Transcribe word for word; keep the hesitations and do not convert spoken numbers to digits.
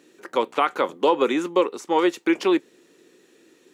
kao takav dobar izbor smo već pričali